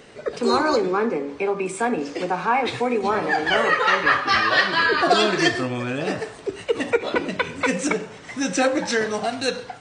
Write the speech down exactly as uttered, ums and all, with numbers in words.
Tomorrow in London, it'll be sunny with a high of forty-one and a low of thirty. London? It's a, the temperature in London.